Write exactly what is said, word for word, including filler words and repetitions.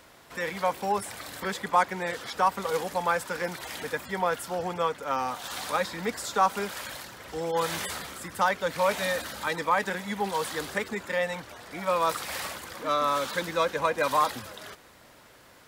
Der Riva Foß, frisch gebackene Staffel-Europameisterin mit der vier mal zweihundert äh, Freistil-Mixed-Staffel. Und sie zeigt euch heute eine weitere Übung aus ihrem Techniktraining. Riva, was äh, können die Leute heute erwarten?